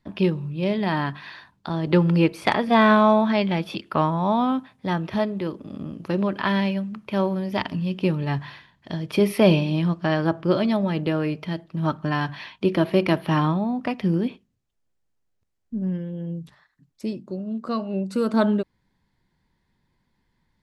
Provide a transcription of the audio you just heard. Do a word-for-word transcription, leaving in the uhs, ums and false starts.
Kiểu như là, ờ, đồng nghiệp xã giao hay là chị có làm thân được với một ai không? Theo dạng như kiểu là ờ, chia sẻ hoặc là gặp gỡ nhau ngoài đời thật hoặc là đi cà phê cà pháo các thứ ấy. Ừm, chị cũng không chưa thân được